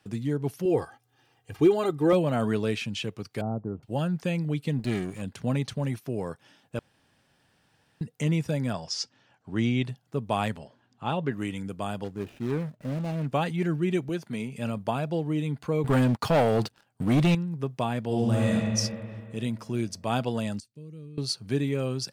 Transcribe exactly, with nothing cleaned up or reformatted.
the year before. If we want to grow in our relationship with God, there's one thing we can do in twenty twenty-four that anything else. Read the Bible. I'll be reading the Bible this year, and I invite you to read it with me in a Bible reading program called Reading the Bible Lands. It includes Bible Lands photos, videos,